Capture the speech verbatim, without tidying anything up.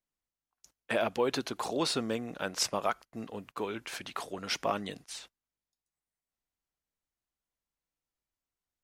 Er erbeutete große Mengen an Smaragden und Gold für die Krone Spaniens.